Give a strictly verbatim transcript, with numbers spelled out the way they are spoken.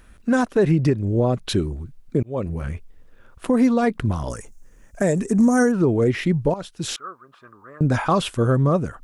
Not that he didn't want to, in one way, for he liked Molly, and admired the way she bossed the servants and ran the house for her mother.